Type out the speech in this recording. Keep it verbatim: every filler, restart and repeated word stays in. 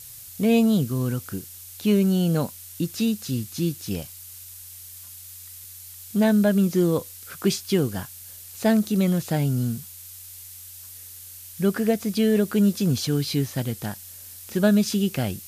ゼロにごろく きゅうに いちいちいちいち へ。難波水尾副市長がさんきめの再任。ろくがつじゅうろくにちに召集された燕市議会